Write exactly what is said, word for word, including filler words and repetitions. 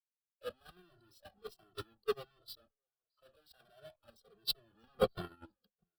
Hermanos de Sangre Sangrienta y Hermosa, fue consagrada al servicio divino local.